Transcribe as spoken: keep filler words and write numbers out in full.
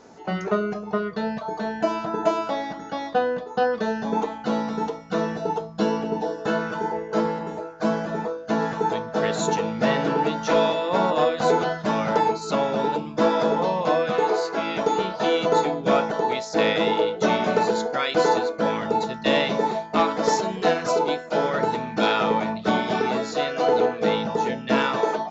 Christian men rejoice with heart and soul and voice. Give ye heed to what we say. Jesus Christ is born today. Oxen asked before him bow, and he is in the manger now.